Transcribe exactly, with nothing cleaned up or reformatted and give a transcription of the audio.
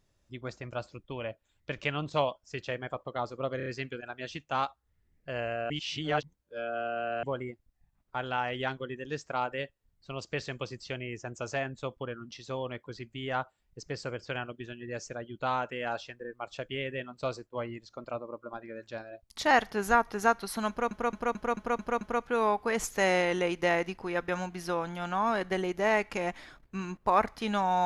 di queste infrastrutture, perché non so se ci hai mai fatto caso, però per esempio nella mia città eh, i scia eh, agli angoli delle strade sono spesso in posizioni senza senso, oppure non ci sono e così via, e spesso persone hanno bisogno di essere aiutate a scendere il marciapiede. Non so se tu hai riscontrato problematiche del genere. Certo, esatto, esatto, sono pro- pro- pro- pro- pro- pro- proprio queste le idee di cui abbiamo bisogno, no? E delle idee che mh, portino